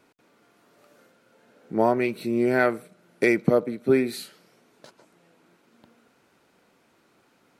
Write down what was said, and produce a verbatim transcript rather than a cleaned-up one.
Mommy, can you have a puppy, please?